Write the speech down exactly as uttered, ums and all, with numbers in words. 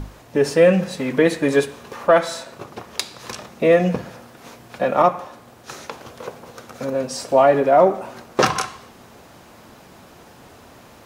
this in. So you basically just press in and up and then slide it out.